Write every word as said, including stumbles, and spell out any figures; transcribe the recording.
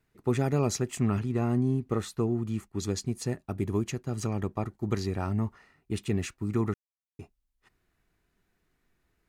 Požádala slečnu na hlídání, prostou dívku z vesnice, aby dvojčata vzala do parku brzy ráno, ještě než půjdou do školy.